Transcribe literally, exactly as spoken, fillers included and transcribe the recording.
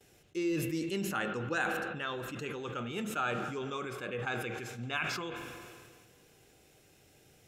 is the inside, the weft. Now, if you take a look on the inside, you'll notice that it has like this natural